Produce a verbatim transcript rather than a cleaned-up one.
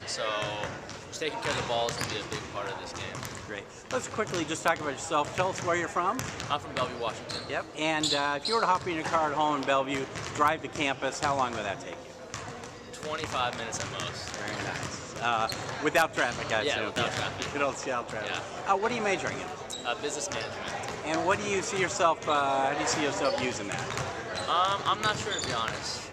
So just taking care of the ball is going to be a big part of this game. Great. Let's quickly just talk about yourself. Tell us where you're from. I'm from Bellevue, Washington. Yep. And uh, if you were to hop in your car at home in Bellevue, drive to campus, how long would that take you? twenty-five minutes at most. Very nice. Uh, without traffic, I assume. Yeah, without yeah. traffic. Good old Seattle traffic. Yeah. Uh, what are you majoring in? Uh, business management. And what do you see yourself, uh, how do you see yourself using that? Um, I'm not sure, to be honest.